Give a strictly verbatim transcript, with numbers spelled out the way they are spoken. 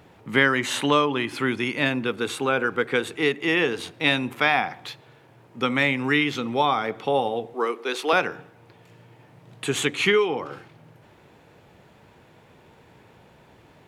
very slowly through the end of this letter because it is, in fact, the main reason why Paul wrote this letter. To secure